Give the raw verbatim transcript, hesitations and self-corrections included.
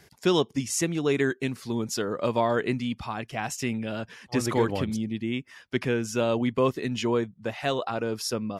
Philip, the simulator influencer of our indie podcasting uh, Discord community, because uh, we both enjoy the hell out of some uh,